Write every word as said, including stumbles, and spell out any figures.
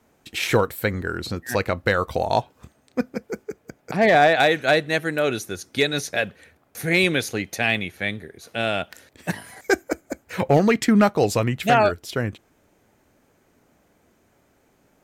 short fingers. It's like a bear claw. I, I, I, I'd never noticed this. Guinness had famously tiny fingers. Uh, Only two knuckles on each now, finger. It's strange.